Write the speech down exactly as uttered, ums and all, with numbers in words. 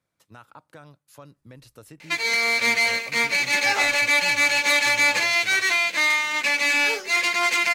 Nach Abgang von Manchester City.